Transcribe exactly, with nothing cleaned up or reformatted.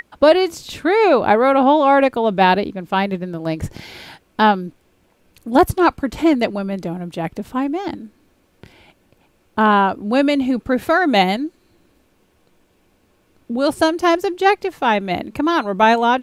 But it's true. I wrote a whole article about it. You can find it in the links. Um, let's not pretend that women don't objectify men. Uh, women who prefer men will sometimes objectify men. Come on, we're biologically